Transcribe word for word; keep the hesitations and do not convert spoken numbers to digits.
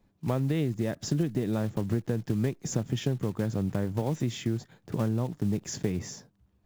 Monday is the absolute deadline for Britain to make sufficient progress on divorce issues to unlock the next phase.